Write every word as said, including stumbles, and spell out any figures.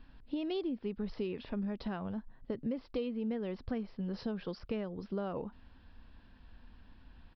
He immediately perceived from her tone that Miss Daisy Miller's place in the social scale was low.